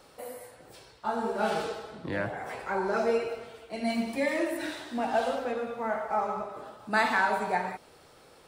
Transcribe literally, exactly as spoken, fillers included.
I love it. Yeah. I love it. And then here's my other favorite part of my house, you guys.